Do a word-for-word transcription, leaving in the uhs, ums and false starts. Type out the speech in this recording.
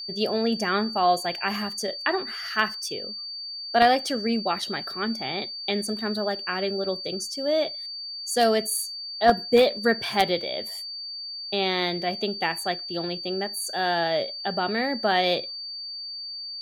The only downfall is, like, I have to I don't have to, but I like to rewatch my content, and sometimes I like adding little things to it. So it's a bit repetitive. And I think that's, like, the only thing that's uh, a bummer, but